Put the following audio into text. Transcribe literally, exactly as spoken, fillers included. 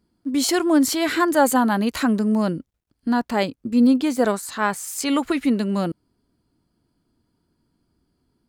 बिसोर मोनसे हानजा जानानै थांदोंमोन, नाथाय बिनि गेजेराव सासेल' फैफिनदोंमोन।